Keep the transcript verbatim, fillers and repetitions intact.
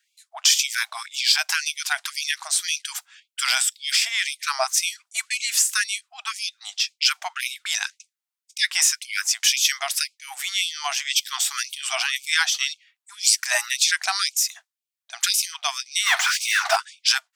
uczciwego i rzetelnego traktowania konsumentów, którzy zgłosili reklamację i byli w stanie udowodnić, że pobrali bilet. W takiej sytuacji przedsiębiorca powinien umożliwić konsumentom złożenie wyjaśnień i uwzględniać reklamację. Tymczasem udowodnienie przez klienta, że